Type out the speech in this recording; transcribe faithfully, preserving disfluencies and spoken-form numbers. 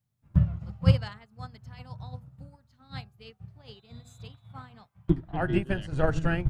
La Cueva has won the title all four times they've played in the state final. Our defense is our strength.